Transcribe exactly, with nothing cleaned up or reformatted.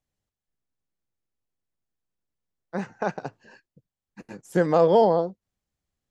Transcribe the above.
C'est marrant, hein?